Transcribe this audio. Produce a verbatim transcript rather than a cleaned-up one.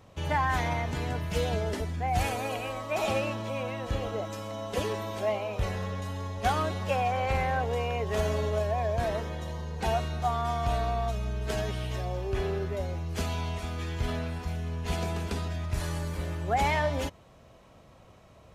Time you feel the pain, they do. Please pray, don't care with a word upon the shoulder. Well,